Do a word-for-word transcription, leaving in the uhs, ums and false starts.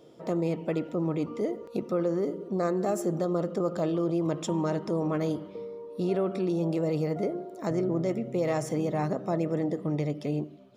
மேற்படிப்பு முடித்து இப்பொழுது நந்தா சித்த மருத்துவ கல்லூரி மற்றும் மருத்துவமனை ஈரோட்டில் இயங்கி வருகிறது. அதில் உதவி பேராசிரியராக பணிபுரிந்து கொண்டிருக்கிறேன்.